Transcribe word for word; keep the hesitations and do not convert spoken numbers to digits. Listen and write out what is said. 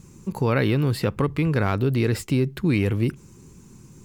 ancora io non sia proprio in grado di restituirvi